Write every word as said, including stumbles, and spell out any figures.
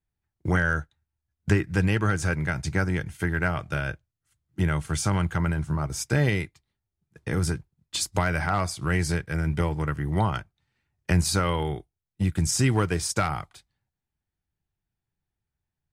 where they, the neighborhoods hadn't gotten together yet and figured out that, you know, for someone coming in from out of state, it was a just buy the house, raise it, and then build whatever you want. And so you can see where they stopped.